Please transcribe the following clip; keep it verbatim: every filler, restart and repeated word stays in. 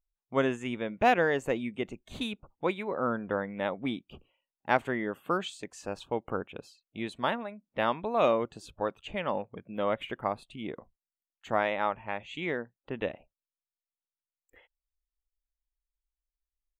What is even better is that you get to keep what you earn during that week after your first successful purchase. Use my link down below to support the channel with no extra cost to you. Try out Hashier today.